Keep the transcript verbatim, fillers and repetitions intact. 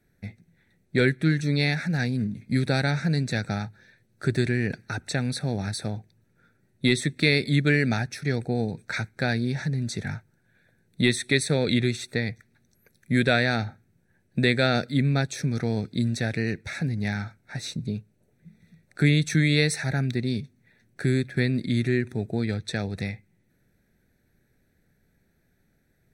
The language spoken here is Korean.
열둘 중에 하나인 유다라 하는 자가 그들을 앞장서 와서 예수께 입을 맞추려고 가까이 하는지라. 예수께서 이르시되 유다야 내가 입맞춤으로 인자를 파느냐 하시니 그의 주위의 사람들이 그 된 일을 보고 여짜오되